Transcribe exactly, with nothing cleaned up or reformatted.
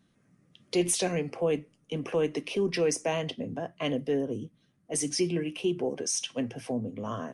Dead Star employed, employed the Killjoys band member Anna Burley as auxiliary keyboardist when performing live.